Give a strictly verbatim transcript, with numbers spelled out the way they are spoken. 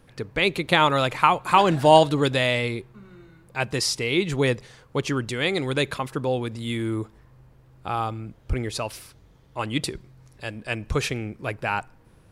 to bank account, or like how, how involved were they at this stage with what you were doing, and were they comfortable with you um, putting yourself on YouTube and, and pushing like that